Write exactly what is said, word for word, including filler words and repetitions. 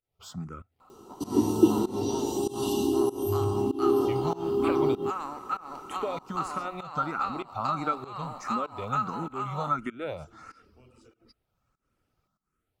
없습니다. 초등학교 사 학년 딸이 아무리 방학이라고 해도 주말 내내 너무 놀기만 하길래